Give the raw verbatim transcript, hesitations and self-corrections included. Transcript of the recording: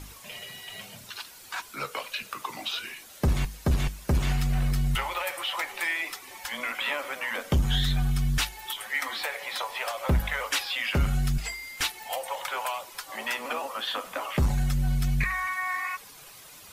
La partie peut commencer. Je voudrais vous souhaiter une bienvenue à tous. Celui ou celle qui sortira vainqueur d'ici jeu remportera une énorme somme d'argent.